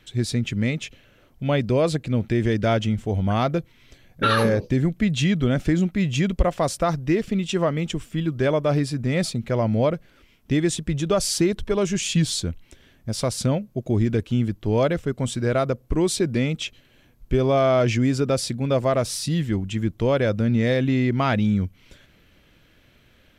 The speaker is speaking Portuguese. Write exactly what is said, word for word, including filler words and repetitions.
recentemente, uma idosa que não teve a idade informada, é, teve um pedido, né? Fez um pedido para afastar definitivamente o filho dela da residência em que ela mora. Teve esse pedido aceito pela Justiça. Essa ação, ocorrida aqui em Vitória, foi considerada procedente pela juíza da segunda Vara Civil de Vitória, a Daniele Marinho.